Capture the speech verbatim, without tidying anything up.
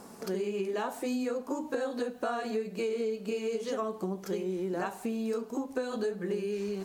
La fille au coupeur de paille gai, gai, j'ai rencontré la fille au coupeur de blé.